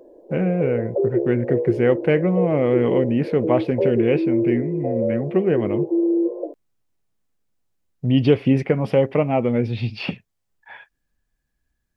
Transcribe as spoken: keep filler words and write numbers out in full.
É, qualquer coisa que eu quiser, eu pego no, ou nisso, eu baixo da internet, não tem nenhum problema, não. Mídia física não serve pra nada mais, gente.